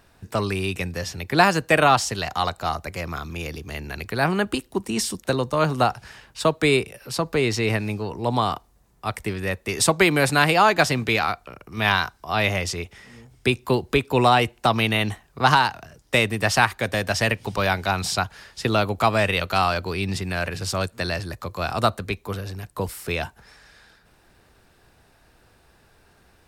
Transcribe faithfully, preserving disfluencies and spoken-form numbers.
nyt on liikenteessä, niin kyllähän se terassille alkaa tekemään mieli mennä. Niin kyllähän semmoinen pikku tissuttelu toisaalta sopii, sopii siihen niin kuin loma-aktiviteettiin. Sopii myös näihin aikaisimpiin meidän aiheisiin. Pikku, pikku laittaminen, vähän teet niitä sähkötöitä serkkupojan kanssa. Silloin joku kaveri, joka on joku insinööri, se soittelee sille koko ajan. Otatte pikkusen sinne koffia.